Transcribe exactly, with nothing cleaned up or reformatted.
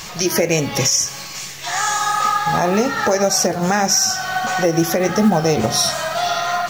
diferentes, ¿vale? Puedo hacer más de diferentes modelos.